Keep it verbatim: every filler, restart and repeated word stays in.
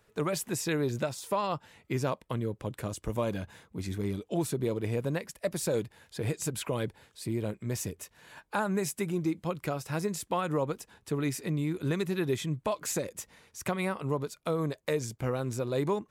The rest of the series thus far is up on your podcast provider, which is where you'll also be able to hear the next episode. So hit subscribe so you don't miss it. And this Digging Deep podcast has inspired Robert to release a new limited edition box set. It's coming out on Robert's own Esperanza label,